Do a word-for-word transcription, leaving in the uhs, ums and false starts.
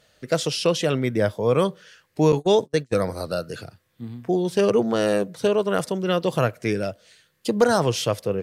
ειδικά στο social media χώρο, που εγώ δεν ξέρω αν θα τα άντεχα. Mm-hmm. Που θεωρούμε, θεωρώ τον εαυτό μου δυνατό χαρακτήρα. Και μπράβο σε αυτό, ρε